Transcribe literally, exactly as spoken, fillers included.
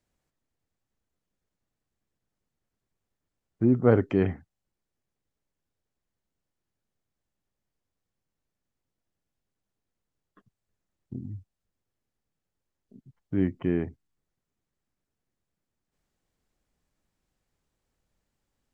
Sí, perché? Sì, che